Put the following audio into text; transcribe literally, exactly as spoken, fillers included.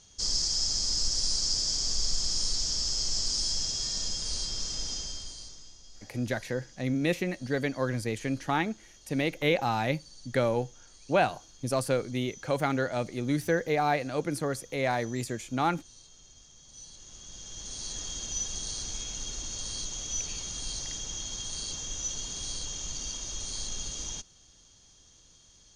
Conjecture, a mission-driven organization trying to make A I go well. He's also the co-founder of Eleuther A I, an open source A I research non